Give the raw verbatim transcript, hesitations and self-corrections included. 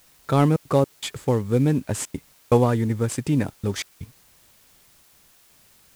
Carmel college four women ꯑꯁꯤ ꯒꯣꯋꯥ ꯌꯨꯅꯤꯚꯔꯁꯤꯇꯤꯅ ꯂꯧꯁꯤꯟꯂꯤ꯫